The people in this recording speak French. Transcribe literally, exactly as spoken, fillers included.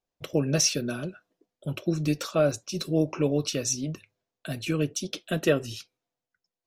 Contrôle national, on trouve des traces d'hydrochlorothiazide, un diurétique interdit.